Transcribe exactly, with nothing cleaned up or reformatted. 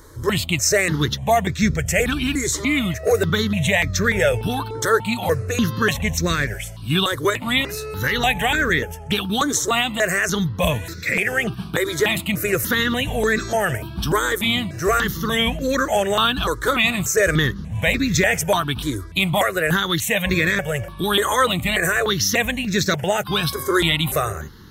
brisket sandwich, barbecue potato, it is huge, or the Baby Jack Trio, pork, turkey, or beef brisket sliders. You like wet ribs? They like dry ribs. Get one slab that has them both. Catering? Baby Jack's can feed a family or an army. Drive in, drive through, order online, or come in and set them in. Baby Jack's Barbecue in Bartlett at Highway seventy in Appling, or in Arlington at Highway seventy just a block west of three eighty-five.